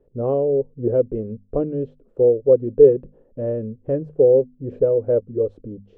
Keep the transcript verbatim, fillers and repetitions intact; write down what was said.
Now you have been punished for what you did, and henceforth you shall have your speech.